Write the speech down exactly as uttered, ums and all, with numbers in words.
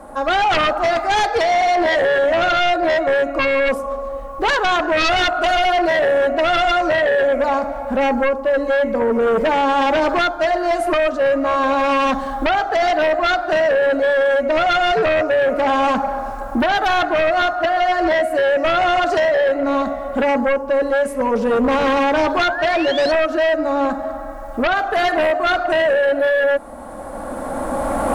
Работали долго, работали сложно, вот и работали долго, да работали сложно, работали сложно, работали сложно, вот и работали.